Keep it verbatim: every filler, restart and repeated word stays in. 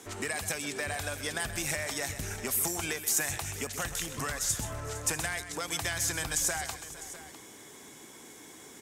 Did I tell you that I love your nappy hair, yeah? Your full lips and your perky breasts. Tonight, when we dancing in the sack.